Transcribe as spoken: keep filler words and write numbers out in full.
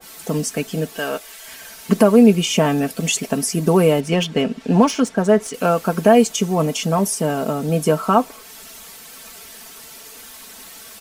там, с какими-то бытовыми вещами, в том числе там, с едой и одеждой. Можешь рассказать, когда и с чего начинался Медиахаб?